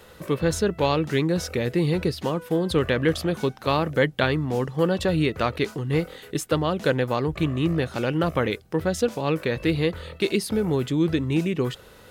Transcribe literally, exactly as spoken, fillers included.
Professor Paul ग्रिंगस कहते हैं कि स्मार्टफोन्स और टैबलेट्स में खुदकार बेड टाइम मोड होना चाहिए ताकि उन्हें इस्तेमाल करने वालों की नींद में खलल ना पड़े। प्रोफेसर पॉल कहते हैं कि इसमें मौजूद नीली रोशनी